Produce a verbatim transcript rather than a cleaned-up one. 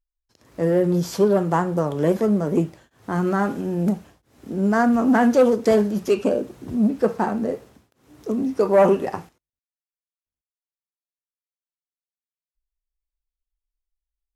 l'emissione andando lei mi ha detto, ah, ma, mamma mangia l'hotel, dice che non mica fame, non mica voglia.